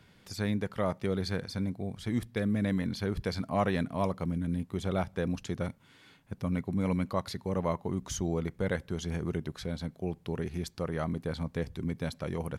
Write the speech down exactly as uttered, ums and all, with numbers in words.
se integraatio, eli se, se, niin kuin, se yhteen meneminen, se yhteisen arjen alkaminen, niin kyllä se lähtee musta siitä, että on niin kuin mieluummin kaksi korvaa kuin yksi suu, eli perehtyy siihen yritykseen, sen kulttuuriin, historiaan, miten se on tehty, miten sitä on johdettu.